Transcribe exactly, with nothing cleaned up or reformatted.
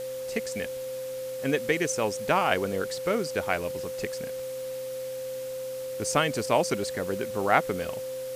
TXNIP, and that beta cells die when they are exposed to high levels of TXNIP. The scientists also discovered that verapamil,